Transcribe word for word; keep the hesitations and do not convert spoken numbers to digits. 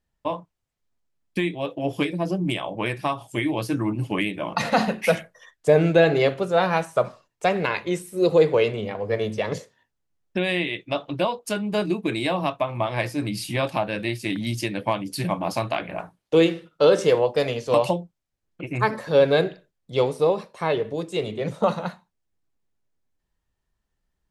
哦，对我我回他是秒回，他回我是轮回，你知道吗？真真的，你也不知道他什在哪一世会回你啊！我跟你讲，对，然后然后真的，如果你要他帮忙，还是你需要他的那些意见的话，你最好马上打给他。对，而且我跟你说，他通，嗯他哼，可能有时候他也不接你电话，